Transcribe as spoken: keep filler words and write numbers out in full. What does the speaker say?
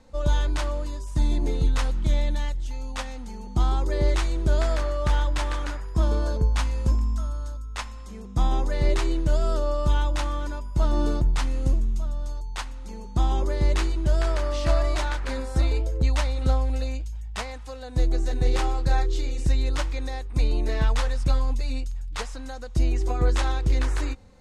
Well, I know you see me looking at you and you already know I wanna fuck you. You already know I wanna fuck you. You already know. Shorty, I can see you ain't lonely. Handful of niggas and they all got cheese. So you're looking at me now, what it's gonna be? Just another tease far as I can see.